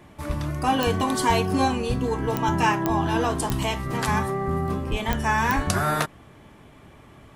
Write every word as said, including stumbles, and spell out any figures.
ก็เลยต้องใช้เครื่องนี้ดูดลมอากาศออกแล้วเราจะแพ็คนะคะโอเคนะคะ